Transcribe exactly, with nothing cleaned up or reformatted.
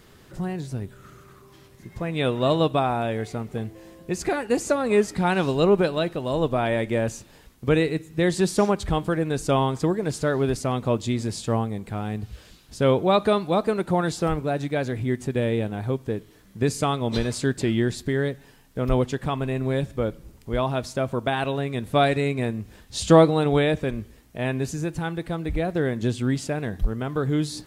Playing just like playing you a lullaby or something. It's kind of, this song is kind of a little bit like a lullaby, I guess. But it, it's, there's just so much comfort in this song. So we're going to start with a song called Jesus Strong and Kind. So welcome, welcome to Cornerstone. I'm glad you guys are here today, and I hope that this song will minister to your spirit. Don't know what you're coming in with, but we all have stuff we're battling and fighting and struggling with, and, and this is a time to come together and just recenter. Remember who's